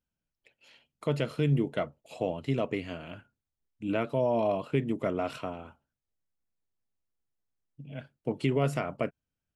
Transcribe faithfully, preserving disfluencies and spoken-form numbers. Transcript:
ก็จะขึ้นอยู่กับของที่เราไปหาแล้วก็ขึ้นอยู่กับราคา ผมคิดว่าสามปัจ